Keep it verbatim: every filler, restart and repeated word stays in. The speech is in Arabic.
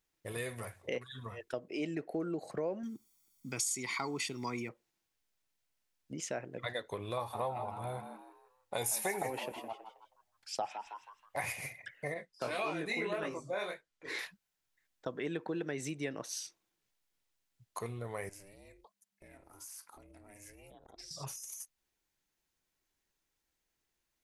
غالبا آه، غالبا. طب ايه اللي كله خرام بس يحوش المية؟ دي سهلة دي. حاجة كلها حرام والله. اسفنجة. حوش المية. صح. طب ايه اللي دي كل ما ولا خد يزيد بالك. طب ايه اللي كل ما يزيد ينقص؟ كل ما يزيد ينقص، كل ما يزيد ينقص.